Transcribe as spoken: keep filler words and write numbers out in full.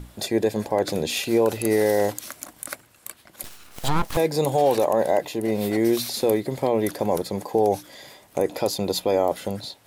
two different parts in the shield here. Pegs and holes that aren't actually being used, so you can probably come up with some cool like custom display options.